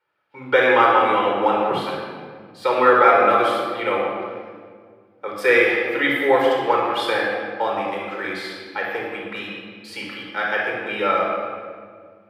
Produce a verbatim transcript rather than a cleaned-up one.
betting my money on one percent. Somewhere about another, you know, I would say three-fourths to one percent on the increase. I think we beat C P. I, I think we, uh,